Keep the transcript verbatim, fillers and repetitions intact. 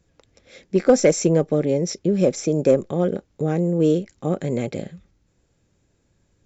because as Singaporeans you have seen them all one way or another